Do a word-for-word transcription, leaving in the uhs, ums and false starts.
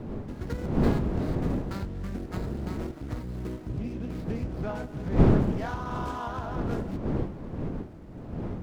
Liebesweg seit vielen Jahren.